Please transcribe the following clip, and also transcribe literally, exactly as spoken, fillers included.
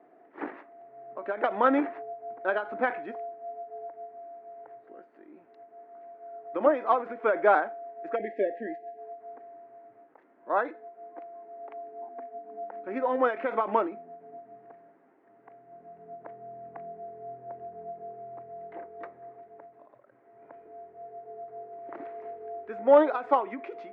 Okay, I got money, and I got some packages. So let's see. The money is obviously for that guy. It's gotta be for that priest. Right? So he's the only one that cares about money. This morning I saw Yukichi